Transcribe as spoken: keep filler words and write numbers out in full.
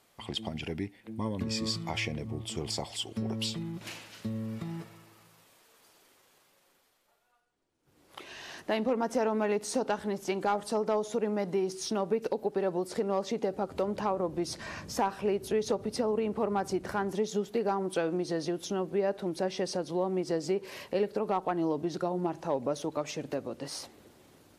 სახლის ფანჯრები მამამისის აშენებულ ძველ სახლს უყურებს. და ინფორმაცია, რომელიც ცოტა ხნის წინ გავრცელდა უსური მედიის ცნობით, ოკუპირებულ ცხინვალში დე-ფაქტო მთავრობის სახლი იწვის. ოფიციალური ინფორმაციით ხანძრის ზუსტი გამოწვევის მიზეზი უცნობია, თუმცა შესაძლოა მიზეზი ელექტროგაყვანილობის გაუმართავობას უკავშირდებოდეს.